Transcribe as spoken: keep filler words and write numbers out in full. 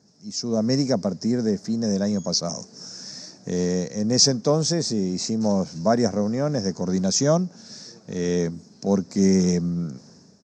y Sudamérica a partir de fines del año pasado. Eh, en ese entonces eh, hicimos varias reuniones de coordinación eh, porque